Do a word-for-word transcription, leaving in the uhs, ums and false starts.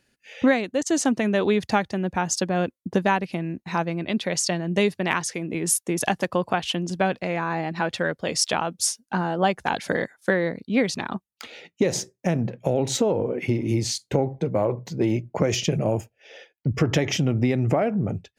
Right. This is something that we've talked in the past about the Vatican having an interest in, and they've been asking these these ethical questions about A I and how to replace jobs uh, like that for, for years now. Yes. And also he, he's talked about the question of the protection of the environment.